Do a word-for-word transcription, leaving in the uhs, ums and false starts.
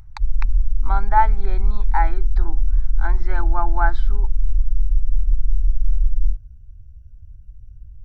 mandalie ni aetro anze wawasu